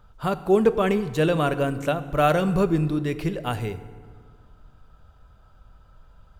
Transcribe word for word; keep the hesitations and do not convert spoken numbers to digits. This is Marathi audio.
हा कोंडपाणी जलमार्गांचा प्रारंभबिंदू देखील आहे.